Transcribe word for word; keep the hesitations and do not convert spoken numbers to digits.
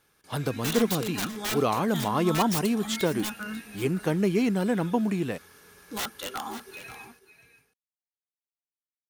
அந்த மந்திரவாதி ஒரு ஆளை மாயமா மறைய வச்சுட்டாரு. என் கண்ணையே என்னால நம்ப முடியல.